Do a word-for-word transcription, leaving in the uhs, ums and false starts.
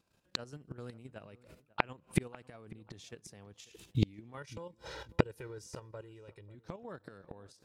doesn't really need that. Like, I don't feel like I would need to shit sandwich you, Marshall, but if it was somebody like a new coworker or